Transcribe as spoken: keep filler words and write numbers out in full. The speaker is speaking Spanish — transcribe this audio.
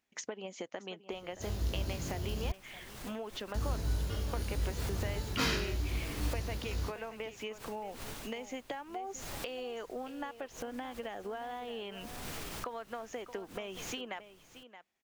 experiencia también tengas en, en esa línea, mucho mejor, porque pues tú sabes que pues aquí en Colombia sí es como necesitamos eh, una persona graduada en, como no sé, tu medicina,